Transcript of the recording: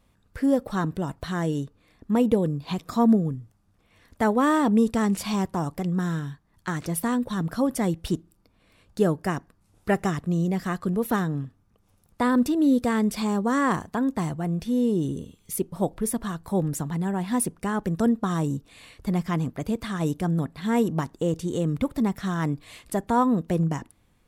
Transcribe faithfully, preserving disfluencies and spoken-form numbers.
เพื่อความปลอดภัยไม่โดนแฮ็กข้อมูลแต่ว่ามีการแชร์ต่อกันมาอาจจะสร้างความเข้าใจผิดเกี่ยวกับประกาศนี้นะคะคุณผู้ฟังตามที่มีการแชร์ว่าตั้งแต่วันที่สิบหกพฤษภาคมสองพันห้าร้อยห้าสิบเก้าเป็นต้นไปธนาคารแห่งประเทศไทยกำหนดให้บัตร เอ ที เอ็ม ทุกธนาคารจะต้องเป็นแบบ